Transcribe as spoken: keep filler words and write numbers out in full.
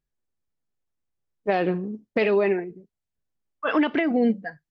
Claro, pero bueno, una pregunta.